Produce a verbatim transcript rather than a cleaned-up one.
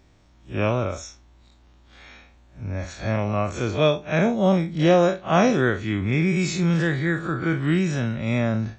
Jealous. And next panel says, well, I don't want to yell at either of you. Maybe these humans are here for good reason, and